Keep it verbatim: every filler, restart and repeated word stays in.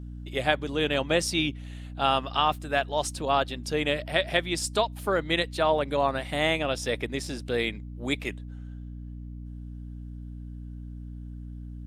you had with Lionel Messi um, after that loss to Argentina. H have you stopped for a minute, Joel, and gone, hang on a second, this has been wicked?